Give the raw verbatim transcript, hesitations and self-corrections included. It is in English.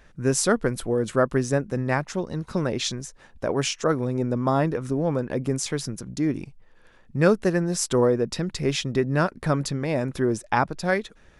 The serpent's words represent the natural inclinations that were struggling in the mind of the woman against her sense of duty. Note that in this story, the temptation did not come to man through his appetite